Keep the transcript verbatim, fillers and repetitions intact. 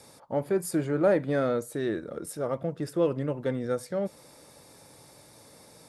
En fait, ce jeu-là, eh bien, c'est, ça raconte l'histoire d'une organisation